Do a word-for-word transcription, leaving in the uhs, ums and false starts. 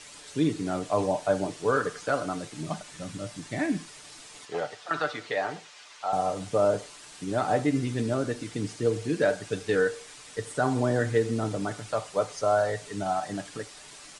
sweet, you know, I want, I want Word, Excel, and I'm like, no, I don't know if you can. Yeah. It turns out you can, uh, but you know, I didn't even know that you can still do that because there, it's somewhere hidden on the Microsoft website in a in a click